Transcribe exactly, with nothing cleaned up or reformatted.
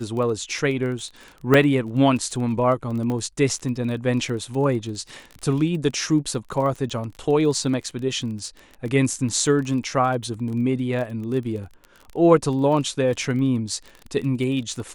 as well as traders, ready at once to embark on the most distant and adventurous voyages, to lead the troops of Carthage on toilsome expeditions against insurgent tribes of Numidia and Libya, or to launch their triremes to engage the